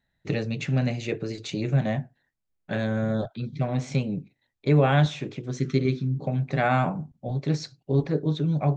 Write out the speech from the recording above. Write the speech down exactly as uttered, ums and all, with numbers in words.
transmite uma energia positiva, né? Ah, então, assim, eu acho que você teria que encontrar outras, outras,